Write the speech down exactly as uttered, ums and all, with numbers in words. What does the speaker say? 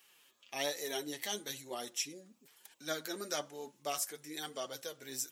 ئایا ئێرانیەکان بە هیوایەکی لەگەڵ مندا بۆ باسکردنی ئەم بابەتە برێز